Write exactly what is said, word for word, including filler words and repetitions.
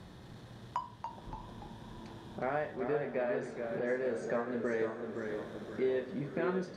Alright, we did it, guys. There it is, Scotland the Brave. If you found this